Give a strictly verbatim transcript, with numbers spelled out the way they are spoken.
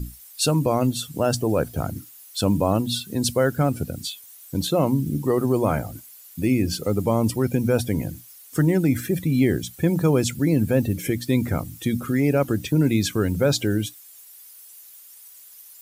Some bonds last a lifetime. Some bonds inspire confidence. And some you grow to rely on. These are the bonds worth investing in. For nearly fifty years, PIMCO has reinvented fixed income to create opportunities for investors